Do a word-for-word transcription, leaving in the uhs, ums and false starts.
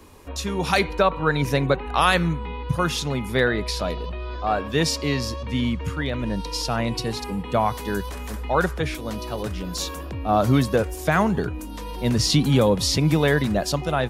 too hyped up or anything, but I'm personally very excited. Uh, this is the preeminent scientist and doctor in artificial intelligence uh, who is the founder and the C E O of Singularity Net, something I've